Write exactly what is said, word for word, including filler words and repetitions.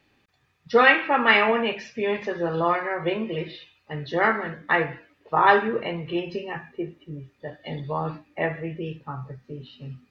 Drawing from my own experience as a learner of English and German, I value engaging activities that involve everyday conversation.